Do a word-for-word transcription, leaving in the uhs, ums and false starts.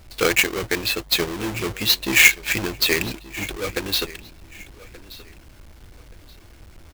deutsche Organisationen logistisch, finanziell und organisatorisch